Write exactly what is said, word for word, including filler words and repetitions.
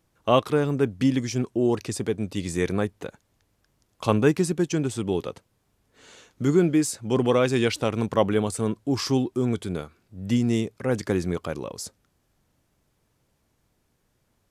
Ақыр аяғында бийлик үчүн оор кесепетин тийгизерин айтты. Кандай кесепет жөнүндө сөз болуп атат? Бүгүн биз Борбор Азия жаштарынын проблемасынын ушул өңүтүнө, диний радикализмге кайрылабыз.